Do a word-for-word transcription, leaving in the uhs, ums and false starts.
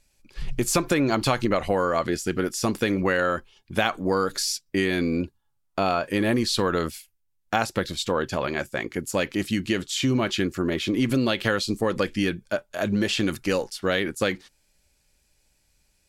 it's something, I'm talking about horror, obviously, but it's something where that works in uh, in any sort of aspect of storytelling, I think. It's like if you give too much information, even like Harrison Ford, like the ad- admission of guilt, right? It's like